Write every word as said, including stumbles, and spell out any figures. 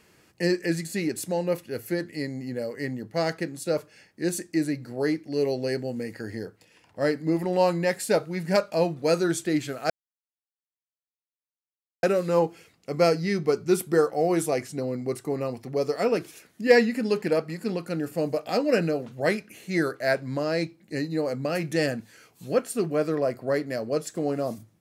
As you can see, it's small enough to fit in, you know, in your pocket and stuff. This is a great little label maker here. All right, moving along. Next up, we've got a weather station. I, I don't know about you, but this bear always likes knowing what's going on with the weather. I like, yeah, you can look it up. You can look on your phone, but I want to know right here at my, you know, at my den, what's the weather like right now? What's going on?